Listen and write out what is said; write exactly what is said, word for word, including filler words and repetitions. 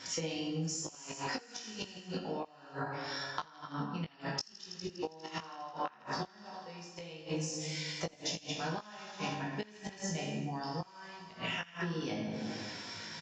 things like coaching or, um, you know, teaching people how I've learned all these things that have changed my life, made my business, made me more aligned and happy and